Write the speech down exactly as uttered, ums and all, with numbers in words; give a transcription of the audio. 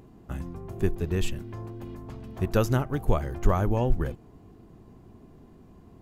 fifth edition. It does not require drywall rip